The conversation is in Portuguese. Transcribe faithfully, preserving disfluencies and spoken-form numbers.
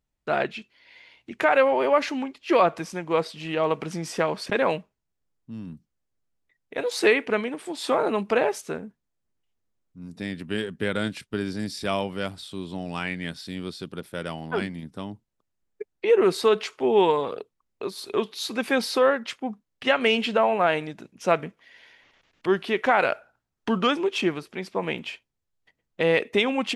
Verdade. E, cara, eu, eu acho muito idiota esse negócio de aula presencial, sério. Hum, Eu não sei, pra mim não funciona, não presta. entendi. Be- Perante presencial versus online, assim, você prefere a Eu online, então? piro, eu sou, tipo. Eu, sou eu sou defensor, tipo, piamente da online, sabe? Porque, cara, por dois motivos, principalmente. É, tem um motivo